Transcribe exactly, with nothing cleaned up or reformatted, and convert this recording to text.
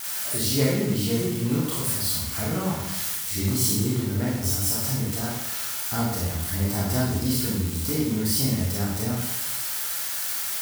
j'y allais, mais j'y allais d'une autre façon. Alors, j'ai décidé de me mettre dans un certain état interne, un état interne de disponibilité, mais aussi un état interne